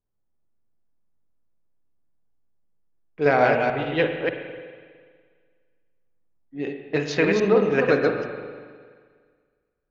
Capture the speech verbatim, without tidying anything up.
Claro, y yo- eh, eh, el segundo directo.